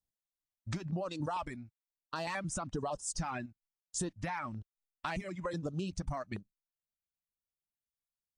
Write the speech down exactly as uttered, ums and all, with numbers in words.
Good morning, Robin. I am Sumter Rothstein. Sit down. I hear you were in the meat department.